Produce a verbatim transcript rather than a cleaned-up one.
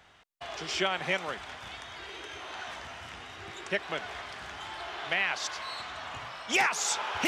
Treshawn Henry. Hickman. Mast. Yes!